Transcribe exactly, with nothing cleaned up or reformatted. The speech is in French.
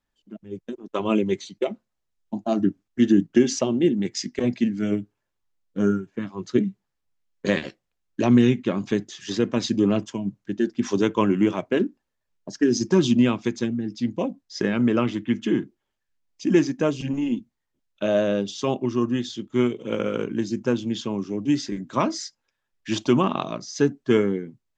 Sud-Américains, notamment les Mexicains. On parle de plus de deux cent mille Mexicains qu'ils veulent euh, faire entrer. Ben, l'Amérique, en fait, je ne sais pas si Donald Trump, peut-être qu'il faudrait qu'on le lui rappelle, parce que les États-Unis, en fait, c'est un melting pot, c'est un mélange de cultures. Si les États-Unis euh, sont aujourd'hui ce que euh, les États-Unis sont aujourd'hui, c'est grâce justement à cette, euh,